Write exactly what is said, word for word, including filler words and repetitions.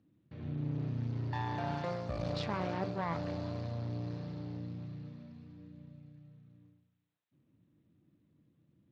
Triad walk.